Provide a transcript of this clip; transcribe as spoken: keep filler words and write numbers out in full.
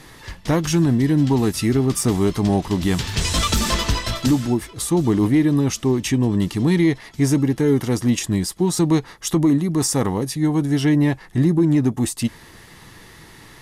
также намерен баллотироваться в этом округе. Любовь Соболь уверена, что чиновники мэрии изобретают различные способы, чтобы либо сорвать ее выдвижение, либо не допустить